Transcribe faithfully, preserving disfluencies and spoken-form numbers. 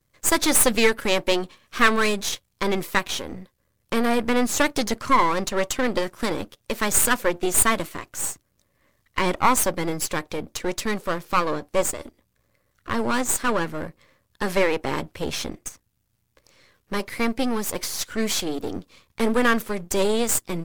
such as severe cramping, hemorrhage, and infection, and I had been instructed to call and to return to the clinic if I suffered these side effects. I had also been instructed to return for a follow-up visit. I was, however, a very bad patient. My cramping was excruciating and went on for days and